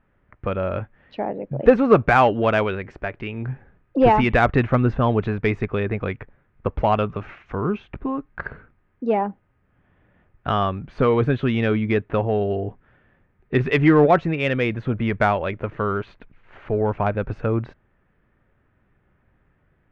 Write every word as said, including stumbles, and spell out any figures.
But uh, tragically, this was about what I was expecting yeah. to see adapted from this film, which is basically, I think, like the plot of the first book. Yeah. Um. So essentially, you know, you get the whole. Is if you were watching the anime, this would be about like the first four or five episodes.